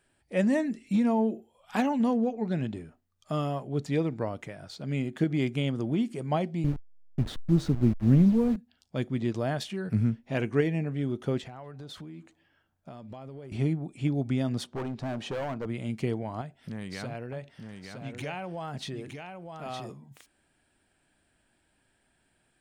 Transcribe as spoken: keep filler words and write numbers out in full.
And then, you know, I don't know what we're going to do uh, with the other broadcasts. I mean, it could be a game of the week. It might be exclusively Greenwood, like we did last year. Mm-hmm. Had a great interview with Coach Howard this week. Uh, by the way, he he will be on the Sporting Time show on W N K Y there you go. Saturday. There you go. Saturday. You got to watch it. You got to watch uh, it.